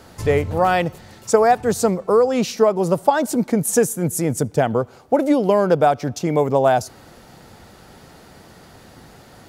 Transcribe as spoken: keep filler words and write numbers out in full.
State. Ryan, so after some early struggles to find some consistency in September, what have you learned about your team over the last